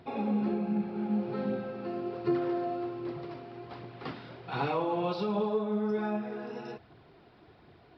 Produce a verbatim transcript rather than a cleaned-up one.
I was alright.